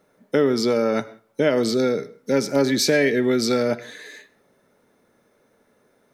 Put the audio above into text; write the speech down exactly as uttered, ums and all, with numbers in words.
It was, uh, yeah, it was, uh, as, as you say, it was, uh,